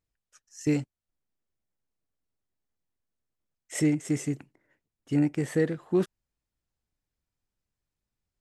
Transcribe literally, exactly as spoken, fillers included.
Sí, sí, sí, sí. Tiene que ser justo.